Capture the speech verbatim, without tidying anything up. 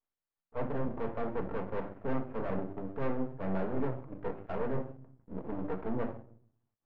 Otra importante proporción son agricultores, ganaderos y pescadores en pequeñas